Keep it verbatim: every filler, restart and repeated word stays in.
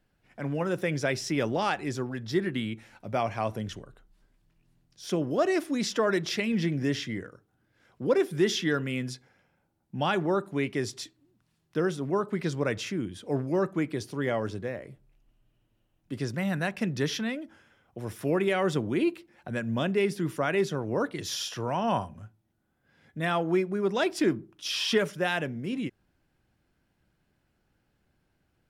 And one of the things I see a lot is a rigidity about how things work. So what if we started changing this year? What if this year means my work week is, t- there's the work week is what I choose, or work week is three hours a day? Because man, that conditioning over forty hours a week and then Mondays through Fridays are work is strong. Now, we, we would like to shift that immediately.